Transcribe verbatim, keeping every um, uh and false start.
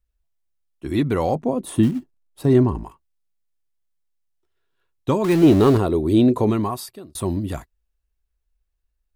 Du är bra på att sy, säger mamma. Dagen innan Halloween kommer masken som Jack